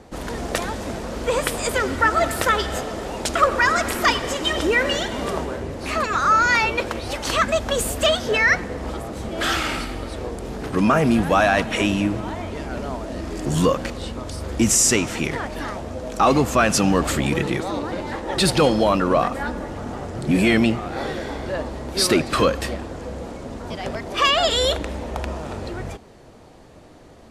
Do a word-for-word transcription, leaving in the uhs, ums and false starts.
This is a relic site! A relic site! Did you hear me? Come on! You can't make me stay here! Remind me why I pay you? Look, it's safe here. I'll go find some work for you to do. Just don't wander off. You hear me? Stay put.